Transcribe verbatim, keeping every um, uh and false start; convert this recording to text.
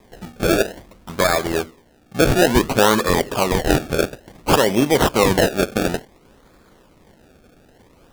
value. This will return a color equal. So we will start out with